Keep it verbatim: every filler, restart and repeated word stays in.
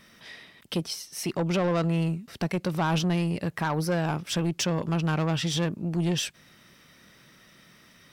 Keď si obžalovaný v takejto vážnej kauze a všeličo máš na rovaši, že budeš